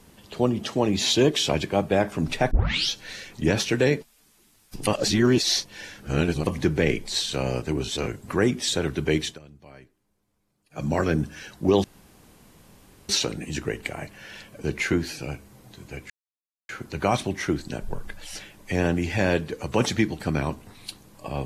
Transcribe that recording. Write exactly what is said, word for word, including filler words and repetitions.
twenty twenty-six. I just got back from Texas yesterday. A series of debates. Uh, there was a great set of debates done by uh, Marlon Wilson. He's a great guy. The Truth, uh, the, the Gospel Truth Network. And he had a bunch of people come out. Uh,